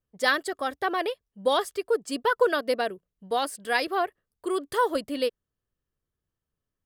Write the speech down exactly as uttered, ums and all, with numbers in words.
ଯାଞ୍ଚକର୍ତ୍ତାମାନେ ବସ୍‌ଟିକୁ ଯିବାକୁ ନଦେବାରୁ bus driver କ୍ରୁଦ୍ଧ ହୋଇଥିଲେ।